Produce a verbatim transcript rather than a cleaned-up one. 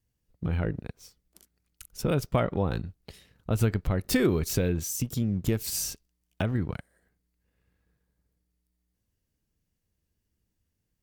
my hardness. So that's part one. Let's look at part two, which says seeking gifts everywhere.